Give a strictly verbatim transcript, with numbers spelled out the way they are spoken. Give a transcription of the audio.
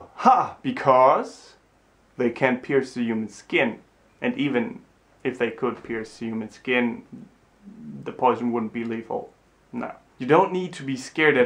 Ha! Because they can't pierce the human skin. And even if they could pierce the human skin, the poison wouldn't be lethal. No. You don't need to be scared at